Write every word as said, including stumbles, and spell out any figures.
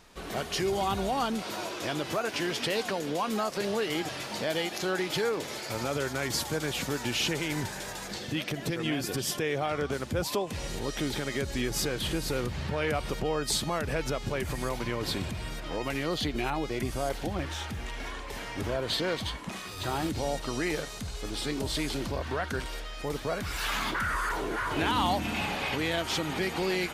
A two on one, and the Predators take a one nothing lead at eight thirty-two. Another nice finish for Duchene. He continues Tremendous. to stay harder than a pistol. Look who's going to get the assist. Just a play up the board. Smart heads-up play from Roman Josi. Roman Josi now with eighty-five points. With that assist, tying Paul Kariya for the single-season club record for the Predators. Now we have some big league